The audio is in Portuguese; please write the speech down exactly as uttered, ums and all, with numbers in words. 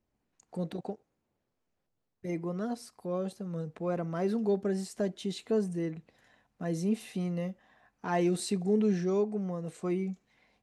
Contou com. Pegou nas costas, mano. Pô, era mais um gol para as estatísticas dele. Mas enfim, né? Aí o segundo jogo, mano, foi.